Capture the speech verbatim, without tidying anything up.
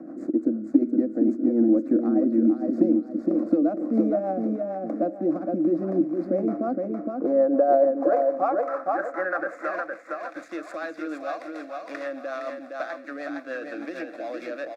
it's a big difference in what your eyes are used to seeing. So that's the uh, that's the Hockey Vision training puck, and uh, great puck, just in and of itself. You can see it slides really well, and um, factor in the, the vision quality of it.